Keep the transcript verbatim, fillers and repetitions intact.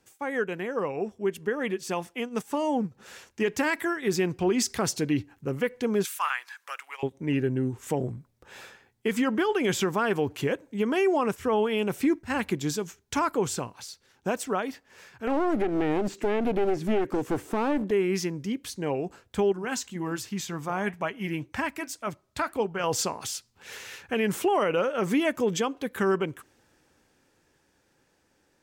fired an arrow which buried itself in the phone. The attacker is in police custody. The victim is fine, but will need a new phone. If you're building a survival kit, you may want to throw in a few packages of taco sauce. That's right. An Oregon man stranded in his vehicle for five days in deep snow told rescuers he survived by eating packets of Taco Bell sauce. And in Florida, a vehicle jumped a curb and